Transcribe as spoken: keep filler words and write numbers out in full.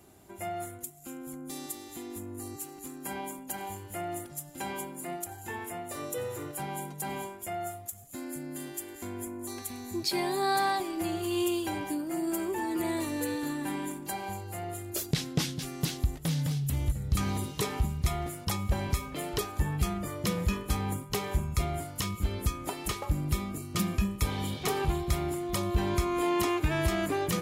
जाने दो ना